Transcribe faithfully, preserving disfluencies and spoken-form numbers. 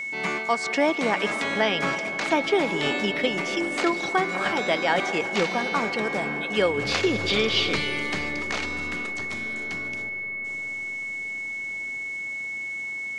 Australia Explained， 在这里你可以轻松欢快地了解有关澳洲的有趣知识。